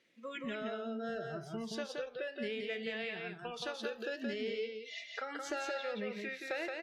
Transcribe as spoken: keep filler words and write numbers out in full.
Bonhomme, un fonceur de pneu, il allait un fonceur de pneu. Quand sa journée fut faite,